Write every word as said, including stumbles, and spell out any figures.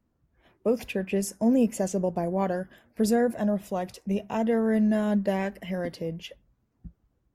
Both churches, only accessible by water, preserve and reflect the Adirondack heritage.